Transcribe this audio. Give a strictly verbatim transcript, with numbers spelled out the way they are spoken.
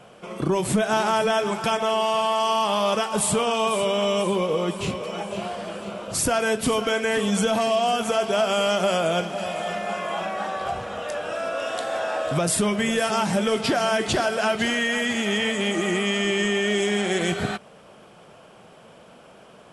رفع على القنا رأسك، سر تو به نیزه ها زدن و سوی اهلک کالعبید.